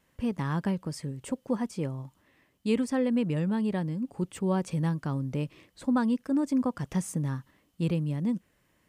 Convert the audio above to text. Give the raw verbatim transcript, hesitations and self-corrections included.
앞에 나아갈 것을 촉구하지요. 예루살렘의 멸망이라는 고초와 재난 가운데 소망이 끊어진 것 같았으나 예레미야는